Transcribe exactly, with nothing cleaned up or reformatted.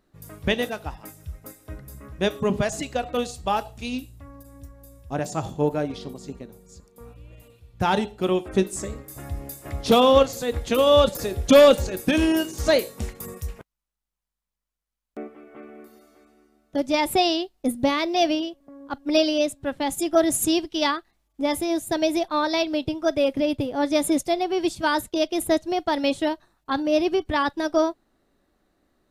मैंने क्या कहा, मैं प्रोफेसी करता हूं इस बात की और ऐसा होगा यीशु मसीह के नाम से। तारीफ करो फिर से, जोर से जोर से जोर से दिल से। तो जैसे ही इस बहन ने भी अपने लिए इस प्रोफेसी को रिसीव किया, जैसे उस समय से ऑनलाइन मीटिंग को देख रही थी और जैसे सिस्टर ने भी विश्वास किया कि सच में परमेश्वर अब मेरी भी प्रार्थना को